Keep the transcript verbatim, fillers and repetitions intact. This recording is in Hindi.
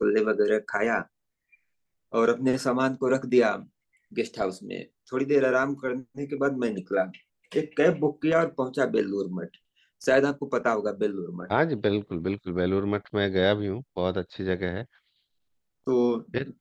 रसगुल्ले वगैरह खाया और अपने सामान को रख दिया गेस्ट हाउस में। थोड़ी देर आराम करने के बाद मैं निकला, एक कैब बुक किया और पहुंचा बेलूर मठ। शायद आपको पता होगा बेलूर मठ। हाँ जी, बिल्कुल बिल्कुल, बेलूर मठ में गया भी हूँ, बहुत अच्छी जगह है। तो फिर